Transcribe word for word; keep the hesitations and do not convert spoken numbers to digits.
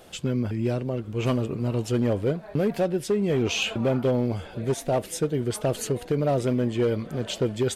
jarmark bożonarodzeniowy. No i tradycyjnie już będą wystawcy. Tych wystawców tym razem będzie czterdzieści